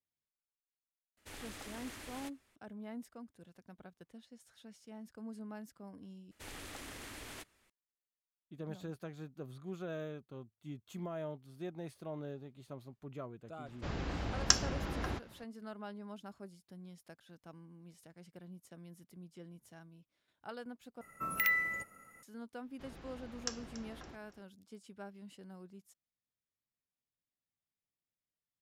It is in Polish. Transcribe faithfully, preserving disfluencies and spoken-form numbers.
Chrześcijańską, armiańską, która tak naprawdę też jest chrześcijańską, muzułmańską i... I tam jeszcze no. jest tak, że to wzgórze, to ci, ci mają z jednej strony jakieś tam są podziały takie. Tak. Ale w Starówce wszędzie normalnie można chodzić, to nie jest tak, że tam jest jakaś granica między tymi dzielnicami. Ale na przykład no tam widać było, że dużo ludzi mieszka, to, że dzieci bawią się na ulicy.